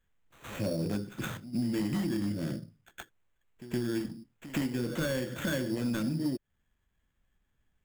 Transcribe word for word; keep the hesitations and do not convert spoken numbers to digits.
呃的美丽的地方，就是这个在泰国南部